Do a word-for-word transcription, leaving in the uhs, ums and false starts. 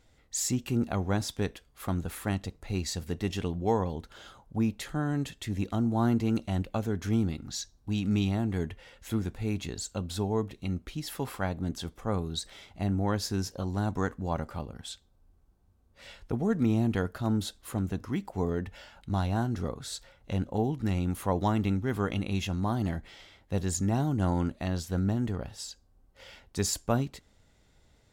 Seeking a respite from the frantic pace of the digital world, we turned to the unwinding and other dreamings. We meandered through the pages, absorbed in peaceful fragments of prose and Morris's elaborate watercolors. The word meander comes from the Greek word maiandros, an old name for a winding river in Asia Minor that is now known as the Menderes. Despite